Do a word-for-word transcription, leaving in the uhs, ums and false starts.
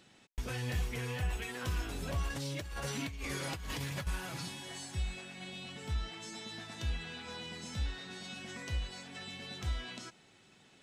But if you're having eyes, watch your hero.